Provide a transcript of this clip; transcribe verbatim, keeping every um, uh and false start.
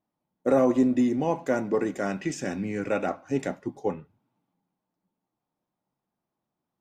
เรายินดีมอบการบริการที่แสนมีระดับให้กับทุกคน